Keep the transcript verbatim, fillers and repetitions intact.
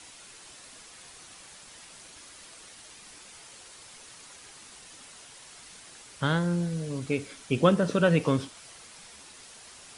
Ah, ok. ¿Y cuántas horas de cons-